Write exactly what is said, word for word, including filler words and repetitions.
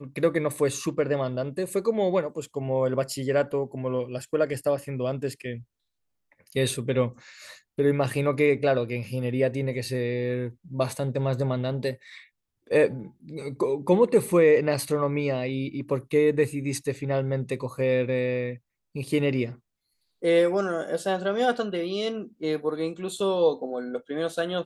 creo que no fue súper demandante. Fue como, bueno, pues como el bachillerato, como lo- la escuela que estaba haciendo antes que, que eso, pero, pero imagino que, claro, que ingeniería tiene que ser bastante más demandante. Eh, co- ¿Cómo te fue en astronomía y, y por qué decidiste finalmente coger eh, ingeniería? Eh, bueno, o sea, en astronomía bastante bien, eh, porque incluso como en los primeros años